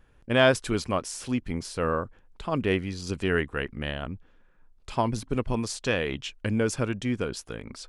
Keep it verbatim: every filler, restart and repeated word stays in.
And as to his not sleeping, sir, Tom Davies is a very great man. Tom has been upon the stage, and knows how to do those things.